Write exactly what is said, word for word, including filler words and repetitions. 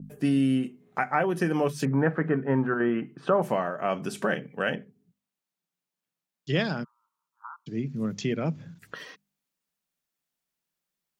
the I would say the most significant injury so far of the spring, right? Yeah. You want to tee it up?